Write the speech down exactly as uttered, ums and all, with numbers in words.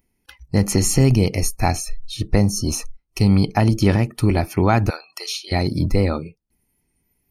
Necesege estas, ŝi pensis, ke mi alidirektu la fluadon de ŝiaj ideoj.